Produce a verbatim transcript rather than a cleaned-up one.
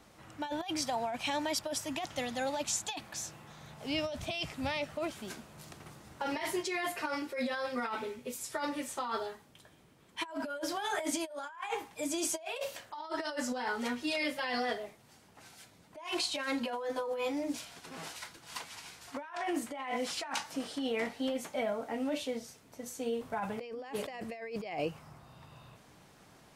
My legs don't work. How am I supposed to get there? They're like sticks. We will take my horsey. A messenger has come for young Robin. It's from his father. How goes well? Is he alive? Is he safe? All goes well. Now here is thy letter. Thanks, John. Go in the wind. Robin's dad is shocked to hear he is ill and wishes to see Robin. They left that very day.